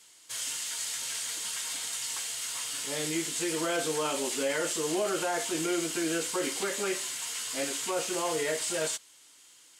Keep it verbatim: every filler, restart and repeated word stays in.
And you can see the resin levels there. So the water is actually moving through this pretty quickly, and it's flushing all the excess